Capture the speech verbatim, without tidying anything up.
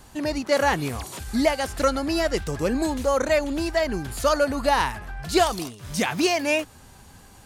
El Mediterráneo, la gastronomía de todo el mundo reunida en un solo lugar. Yummy, ya viene.